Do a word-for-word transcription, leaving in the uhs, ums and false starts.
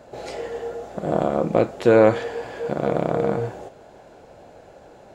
Uh, but uh, uh,